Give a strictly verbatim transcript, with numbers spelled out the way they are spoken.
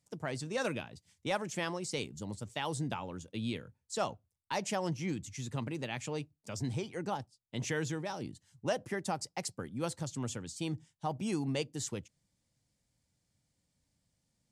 the price of the other guys. The average family saves almost one thousand dollars a year. So I challenge you to choose a company that actually doesn't hate your guts and shares your values. Let Pure Talk's expert U S customer service team help you make the switch.